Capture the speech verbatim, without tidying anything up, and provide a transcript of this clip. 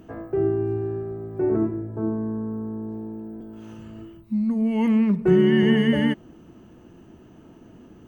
Nun bin